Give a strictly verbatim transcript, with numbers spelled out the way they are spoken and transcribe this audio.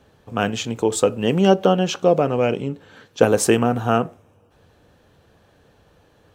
معنیش اینه که استاد نمیاد دانشگاه، بنابراین جلسه من هم